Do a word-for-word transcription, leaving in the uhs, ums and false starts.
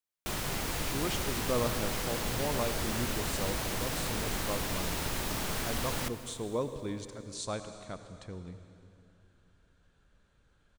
She wished Isabella had felt more like her usual self and not so much about money, had not looked so well pleased at the sight of Captain Tilney.